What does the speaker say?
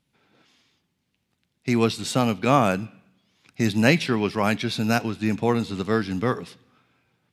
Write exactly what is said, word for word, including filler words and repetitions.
He was the Son of God. His nature was righteous, and that was the importance of the virgin birth.